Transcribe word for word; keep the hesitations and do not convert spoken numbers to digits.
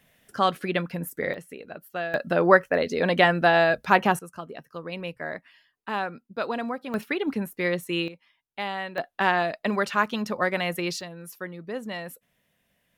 It's called Freedom Conspiracy. That's the the work that I do. And again, the podcast is called The Ethical Rainmaker. Um, but when I'm working with Freedom Conspiracy and uh, and we're talking to organizations for new business,